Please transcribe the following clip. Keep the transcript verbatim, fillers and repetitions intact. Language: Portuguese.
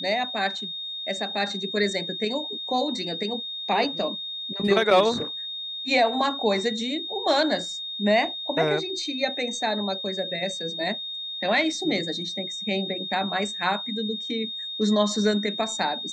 né? A parte, essa parte de, por exemplo, eu tenho coding, eu tenho Python no meu Legal. curso. E é uma coisa de humanas, né? Como é, é que a gente ia pensar numa coisa dessas, né? Então é isso mesmo, a gente tem que se reinventar mais rápido do que os nossos antepassados.